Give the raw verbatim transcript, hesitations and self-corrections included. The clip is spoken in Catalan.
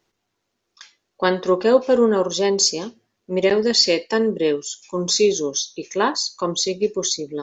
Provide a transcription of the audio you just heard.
Quan truqueu per una urgència, mireu de ser tan breus, concisos i clars com sigui possible.